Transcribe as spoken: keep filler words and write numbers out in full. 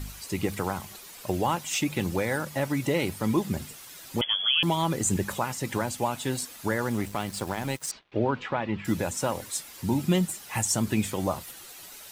to gift around. A watch she can wear every day from Movement. When your mom is into classic dress watches, rare and refined ceramics, or tried and true bestsellers, Movement has something she'll love.